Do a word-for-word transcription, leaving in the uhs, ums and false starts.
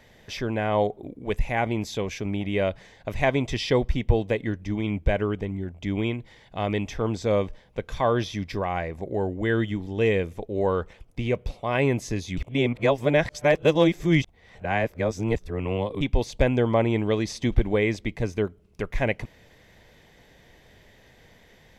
Now with having social media, of having to show people that you're doing better than you're doing um, in terms of the cars you drive or where you live or the appliances you people spend their money in really stupid ways because they're they're kind of